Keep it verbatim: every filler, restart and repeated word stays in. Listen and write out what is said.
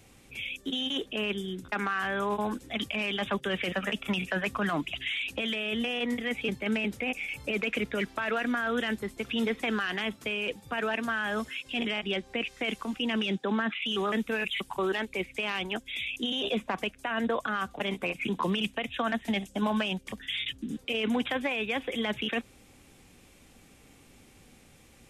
y el llamado el, eh, las autodefensas gaitanistas de Colombia. El E L N recientemente eh, decretó el paro armado durante este fin de semana. Este paro armado generaría el tercer confinamiento masivo dentro del Chocó durante este año y está afectando a cuarenta y cinco mil personas en este momento. Eh, muchas de ellas, las cifras